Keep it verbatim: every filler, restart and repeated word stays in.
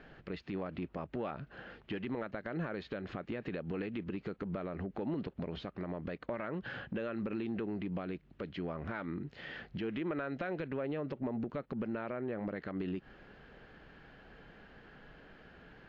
peristiwa di Papua. Jody mengatakan Haris dan Fathia tidak boleh diberi kekebalan hukum untuk merusak nama baik orang dengan berlindung di balik pejuang H A M. Jody menantang keduanya untuk membuka kebenaran yang mereka miliki.